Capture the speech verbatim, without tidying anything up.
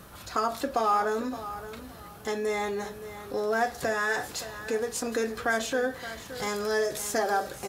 top to bottom, and then let that, give it some good pressure, and let it set up